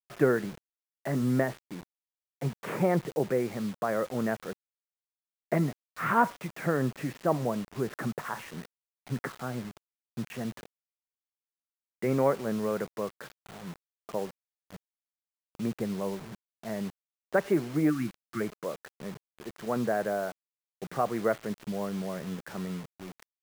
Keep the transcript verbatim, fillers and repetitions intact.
dirty and messy and can't obey him by our own efforts, and have to turn to someone who is compassionate and kind and gentle. Dane Ortlund wrote a book um, called Meek and Lowly, and it's actually a really great book. It's, it's one that uh, we'll probably reference more and more in the coming weeks.